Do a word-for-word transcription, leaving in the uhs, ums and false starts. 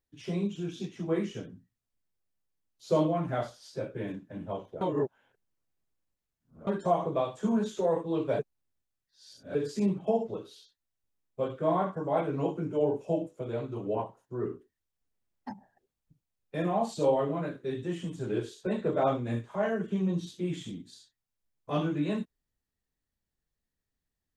to change their situation, someone has to step in and help them. I'm going to talk about two historical events that seemed hopeless, but God provided an open door of hope for them to walk through. And also, I want to, in addition to this, think about an entire human species under the